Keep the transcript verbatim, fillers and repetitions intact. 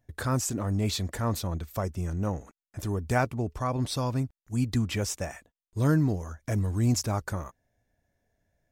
The constant our nation counts on to fight the unknown. And through adaptable problem solving, we do just that. Learn more at marines dot com.